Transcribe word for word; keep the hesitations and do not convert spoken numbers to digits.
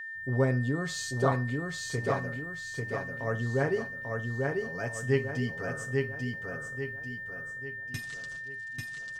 When you're stuck, when you're together, stuck, you're together. Are you ready? Are you ready? Let's dig deeper. Let's dig deeper. Let's dig deeper. Let's dig deeper. Let's dig deeper.